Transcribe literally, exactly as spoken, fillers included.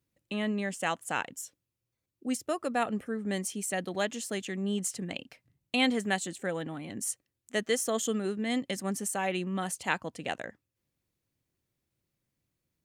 and near South Sides. We spoke about improvements he said the legislature needs to make, and his message for Illinoisans, that this social movement is one society must tackle together.